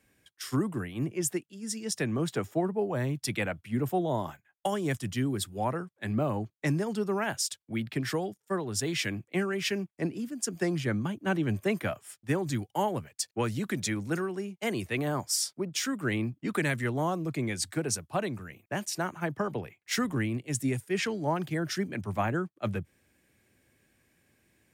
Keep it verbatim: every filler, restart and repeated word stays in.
TruGreen is the easiest and most affordable way to get a beautiful lawn. All you have to do is water and mow, and they'll do the rest. Weed control, fertilization, aeration, and even some things you might not even think of. They'll do all of it, while you can do literally anything else. With TruGreen, you can have your lawn looking as good as a putting green. That's not hyperbole. TruGreen is the official lawn care treatment provider of the